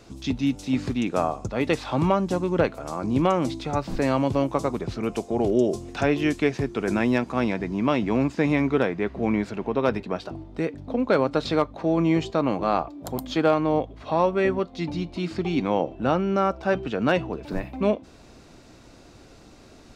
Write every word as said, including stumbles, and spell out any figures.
エイチディーティースリー がだいたいさんまんじゃくぐらいかな、にまんななせんはっせん Amazon 価格でするところを体重計セットでなんやかんやでにまんよんせんえんぐらいで購入することができました。で、今回私が購入したのがこちらのファーウェイウォッチ ディーティースリー のランナータイプじゃない方ですねの